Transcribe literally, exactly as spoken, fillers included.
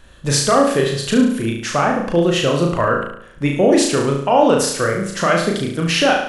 The starfish's tube feet try to pull the shells apart. The oyster, with all its strength, tries to keep them shut.